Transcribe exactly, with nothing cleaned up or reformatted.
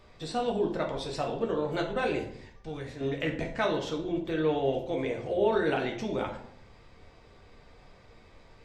Procesados, ultraprocesados. Bueno, los naturales, pues el pescado según te lo comes, o la lechuga.